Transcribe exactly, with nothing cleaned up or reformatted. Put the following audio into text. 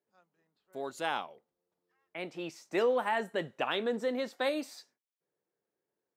for Zhao. And he still has the diamonds in his face?